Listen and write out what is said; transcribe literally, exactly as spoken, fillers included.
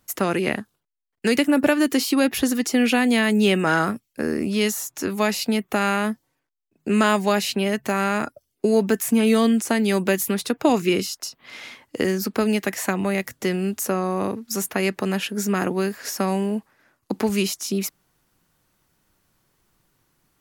historię. No i tak naprawdę tę siłę przezwyciężania nie ma. Jest właśnie ta, ma właśnie ta uobecniająca nieobecność opowieść. Zupełnie tak samo jak tym, co zostaje po naszych zmarłych, są opowieści